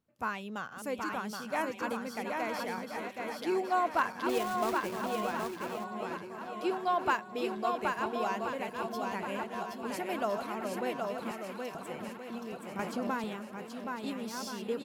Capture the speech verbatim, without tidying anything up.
白马，所以这段时间阿玲要甲你介绍九五八名目电影，九五八名目电影要来提醒大家，为什么路头路尾路头路尾有这？因为目睭歹啊，因为视力